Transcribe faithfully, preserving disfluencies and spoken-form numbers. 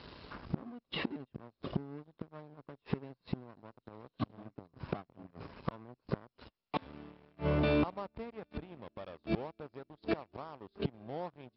Uma diferente, mas o uso tu vai notar diferença, bota para outro nível, aumenta o status. A matéria-prima para as botas é dos cavalos que morrem